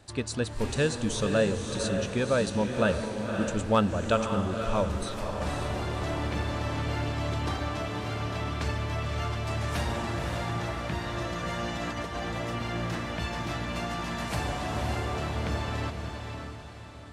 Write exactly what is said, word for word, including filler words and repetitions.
Skits Les Portes du Soleil to Saint Gervais Montblanc, which was won by Dutchman Wood Powers.